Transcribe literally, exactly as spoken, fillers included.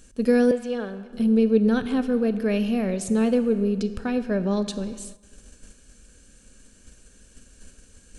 The girl is young, and we would not have her wed grey hairs, neither would we deprive her of all choice.